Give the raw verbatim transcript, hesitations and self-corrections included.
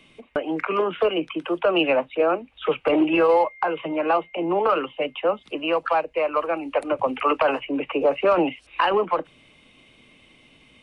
Incluso el Instituto de Migración suspendió a los señalados en uno de los hechos y dio parte al órgano interno de control para las investigaciones. Algo importante